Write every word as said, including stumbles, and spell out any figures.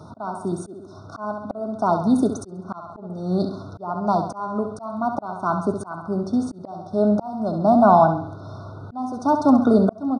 ราสี่สิบคาดเริ่มจ่ายยี่สิบสิงหาคมนี้ย้ำนายจ้างลูกจ้างมาตราสามสิบสามพื้นที่สีแดงเข้มได้เงินแน่นอนนายสุชาติชมกลิ่นรัฐมน